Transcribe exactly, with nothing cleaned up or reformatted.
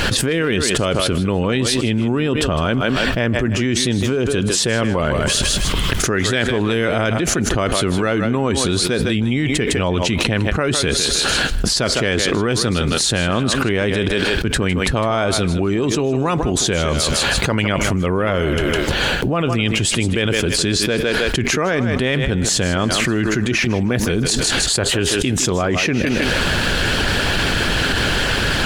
various types of noise in real time and produce inverted sound waves. For example, there are different types of road noises that the new technology can process, such as resonant sounds created between tires and wheels or rumple sounds coming up from the road. One of the interesting benefits is that to try and dampen sounds through traditional methods, such as insulation,